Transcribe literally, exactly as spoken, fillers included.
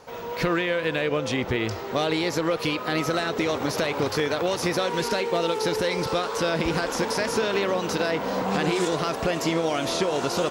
career in A one G P. Well, he is a rookie and he's allowed the odd mistake or two. That was his own mistake by the looks of things, but uh, he had success earlier on today and he will have plenty more, I'm sure. The sort of